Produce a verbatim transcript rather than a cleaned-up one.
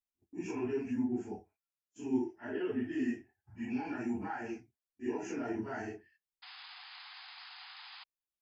Which one of them do you go for? So at the end of the day, the one that you buy, the option that you buy,